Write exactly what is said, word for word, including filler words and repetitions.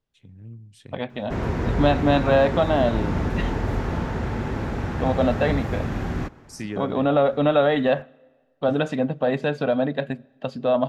Sí, no sé. Para que al final me, me enredé con el, como con la técnica. Sí, yo Como que también. uno la, uno la ve y ya. Cuando los siguientes países de Sudamérica está está situado más